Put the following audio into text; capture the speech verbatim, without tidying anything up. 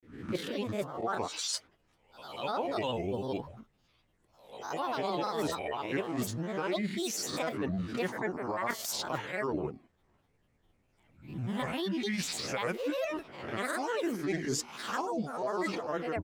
It was ninety-seven different wraps of heroin. ninety-seven? And all I can think is, how hard are the